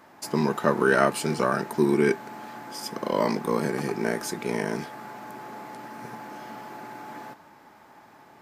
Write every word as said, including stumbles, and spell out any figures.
Some recovery options are included. So I'm going to go ahead and hit next again.